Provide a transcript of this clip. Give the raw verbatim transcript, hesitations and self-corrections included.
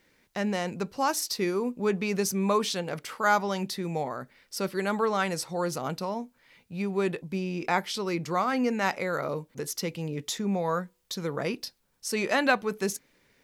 And then the plus two would be this motion of traveling two more. So if your number line is horizontal, you would be actually drawing in that arrow that's taking you two more to the right. So you end up with this